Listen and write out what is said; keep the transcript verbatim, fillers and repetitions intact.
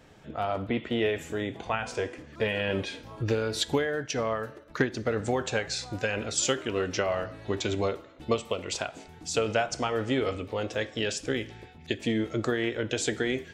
uh, B P A-free plastic, and the square jar creates a better vortex than a circular jar, which is what most blenders have. So that's my review of the Blendtec E S three. If you agree or disagree,